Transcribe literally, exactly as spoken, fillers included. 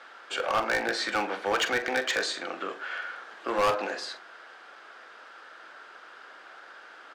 Ամեն է սիրում, ոչ մեկն է չես սիրում, դու դու վատն ես։